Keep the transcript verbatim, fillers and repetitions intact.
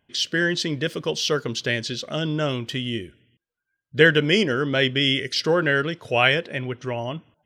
experiencing difficult circumstances unknown to you. Their demeanor may be extraordinarily quiet and withdrawn,